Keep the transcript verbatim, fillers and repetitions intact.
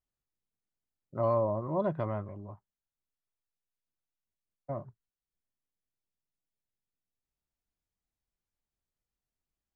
اه وانا كمان والله. اه